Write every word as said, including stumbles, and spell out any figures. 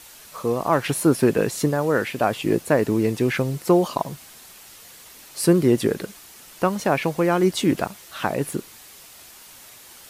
和二十四岁的西南威尔士大学在读研究生邹航。孙蝶觉得，当下生活压力巨大，孩子